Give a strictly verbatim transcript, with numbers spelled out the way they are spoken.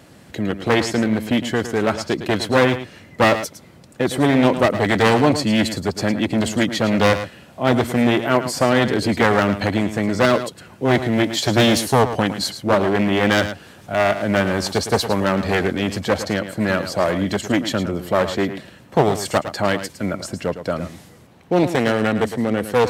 can replace them in the future if the elastic gives way, but it's really not that big a deal. Once you're used to the tent, you can just reach under either from the outside as you go around pegging things out, or you can reach to these floor points while you're in the inner, uh, and then there's just this one round here that needs adjusting up from the outside. You just reach under the fly sheet, pull the strap tight, and that's the job done. One thing I remember from when I first